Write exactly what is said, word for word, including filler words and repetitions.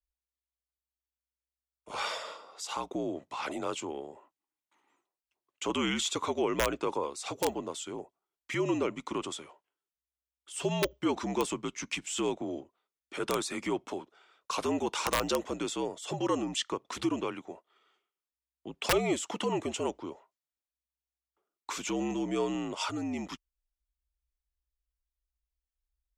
사고 많이 나죠. 저도 일 시작하고 얼마 안 있다가 사고 한 번 났어요. 비 오는 날 미끄러져서요. 손목뼈 금가서 몇 주 깁스하고 배달 세 개 엎어 가던 거 다 난장판 돼서 선불한 음식값 그대로 날리고 뭐, 다행히 스쿠터는 괜찮았고요. 그 정도면 하느님 부...